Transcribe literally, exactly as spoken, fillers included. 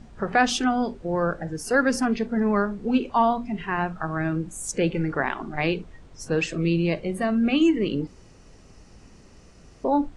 professional or as a service entrepreneur, we all can have our own stake in the ground, right? Social media is amazing.